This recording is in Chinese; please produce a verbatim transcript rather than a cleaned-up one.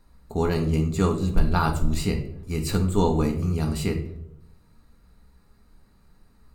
国人研究日本蜡烛线，也称作为阴阳线。